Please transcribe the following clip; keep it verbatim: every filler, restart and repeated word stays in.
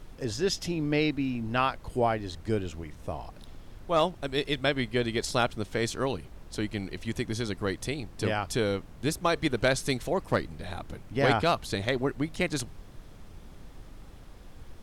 is this team maybe not quite as good as we thought? Well, I mean, it might be good to get slapped in the face early. So you can, if you think this is a great team, to, yeah. to this might be the best thing for Creighton to happen. Yeah. Wake up, say, hey, we're, we can't just